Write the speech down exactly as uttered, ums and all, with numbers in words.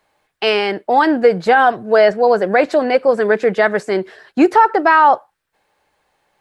And on The Jump with, what was it, Rachel Nichols and Richard Jefferson, you talked about